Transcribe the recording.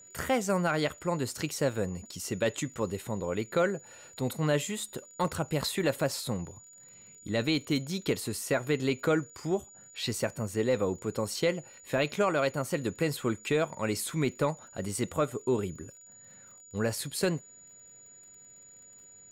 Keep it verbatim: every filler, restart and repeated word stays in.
très en arrière-plan de Strixhaven, qui s'est battu pour défendre l'école, dont on a juste entreaperçu la face sombre. Il avait été dit qu'elle se servait de l'école pour, chez certains élèves à haut potentiel, faire éclore leur étincelle de Planeswalker en les soumettant à des épreuves horribles. On la soupçonne